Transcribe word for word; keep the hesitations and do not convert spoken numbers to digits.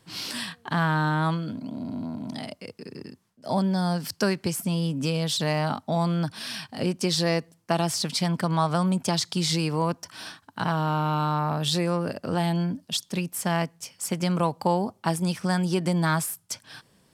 A on v tej piesni ide, že on, viete, že Taras Ševčenko mal veľmi ťažký život a žil len štyridsaťsedem rokov a z nich len jedenásť